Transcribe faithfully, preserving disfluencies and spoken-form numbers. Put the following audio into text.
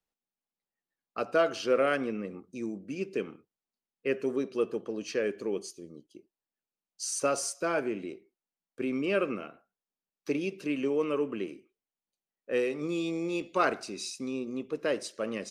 а также раненым и убитым, эту выплату получают родственники, составили примерно три триллиона рублей. Не, не парьтесь, не, не пытайтесь понять,